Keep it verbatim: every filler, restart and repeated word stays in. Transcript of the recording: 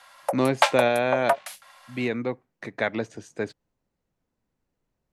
no está viendo que Carla está, está